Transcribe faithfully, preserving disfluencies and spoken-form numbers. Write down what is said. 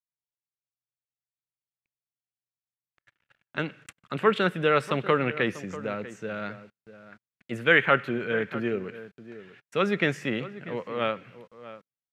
And unfortunately, there are some corner cases that uh, it's very hard to, uh, to deal with. So as you can see, uh,